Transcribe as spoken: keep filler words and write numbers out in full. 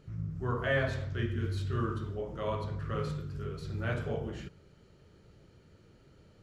We're asked to be good stewards of what God's entrusted to us, and that's what we should